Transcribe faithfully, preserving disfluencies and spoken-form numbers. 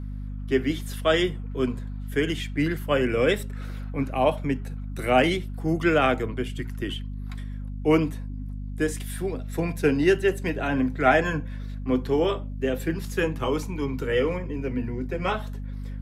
gewichtsfrei und völlig spielfrei läuft und auch mit drei Kugellagern bestückt ist. Und das fu funktioniert jetzt mit einem kleinen Motor, der fünfzehntausend Umdrehungen in der Minute macht